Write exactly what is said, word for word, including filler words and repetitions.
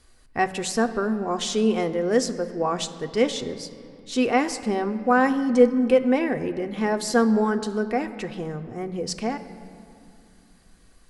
After supper, while she and Elizabeth washed the dishes, she asked him why he didn't get married and have someone to look after him and his cat.